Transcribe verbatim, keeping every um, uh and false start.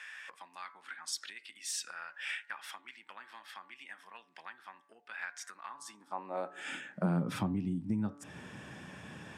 vandaag over gaan spreken is uh, ja, familie, het belang van familie en vooral het belang van openheid ten aanzien van uh, uh, familie. Ik denk dat